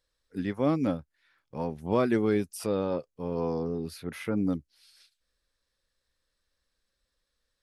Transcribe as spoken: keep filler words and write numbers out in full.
Ливана а, вваливается а, совершенно